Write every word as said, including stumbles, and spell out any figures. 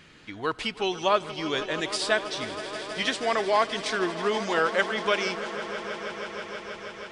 where people love you and accept you. You just want to walk into a room where everybody